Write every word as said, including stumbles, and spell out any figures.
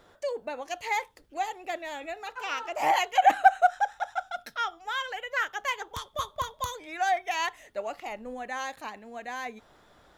จูบแบบว่ากระแทกแว่นกันอ่ะงั้นหน้ากากกระแทกกันขำมากเลยหน้ากากกระแทกกันปอกปอกปอกปอกอย่างนี้เลยแกแต่ว่าแขนนัวได้ขานัวได้